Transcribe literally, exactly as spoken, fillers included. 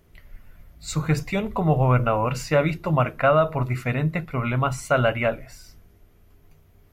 Su gestión como gobernador se ha visto marcada por diferentes problemas salariales.